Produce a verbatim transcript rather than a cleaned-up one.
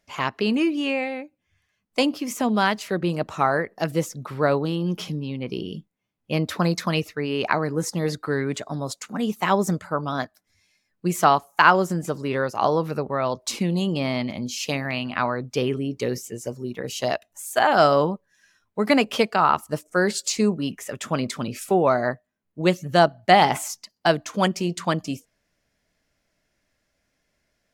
Happy New Year. Thank you so much for being a part of this growing community. In twenty twenty-three, our listeners grew to almost twenty thousand per month. We saw thousands of leaders all over the world tuning in and sharing our daily doses of leadership. So we're going to kick off the first two weeks of twenty twenty-four with the best of twenty twenty-three.